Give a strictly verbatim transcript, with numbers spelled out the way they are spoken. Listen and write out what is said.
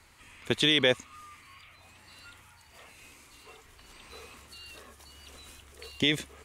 Faccia lì, Beth. Give.